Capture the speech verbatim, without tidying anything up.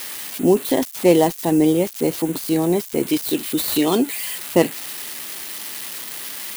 Muchas de las familias de funciones de distribución per